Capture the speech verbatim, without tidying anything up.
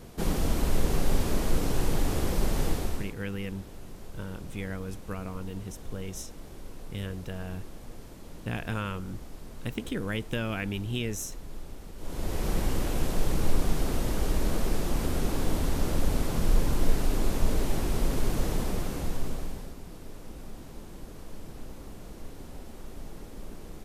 pretty early, and uh, Vieira was brought on in his place. And uh, that um, I think you're right, though. I mean, he is...